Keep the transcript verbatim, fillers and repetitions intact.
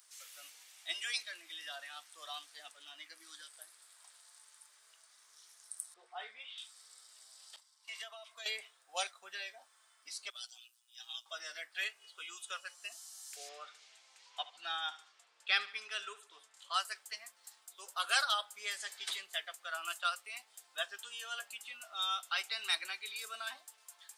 Enjoying करने के लिए जा रहे हैं आप, तो आराम से यहाँ पर नहाने का भी हो जाता है। तो आई विश कि जब आपका ये वर्क हो जाएगा इसके बाद हम यहाँ पर एज ए ट्रे इसको यूज़ कर सकते हैं और अपना कैंपिंग का लुत्फ उठा सकते हैं। तो अगर आप भी ऐसा किचन सेटअप कराना चाहते हैं, वैसे तो ये वाला किचन आई टेन मैग्ना के लिए बना है,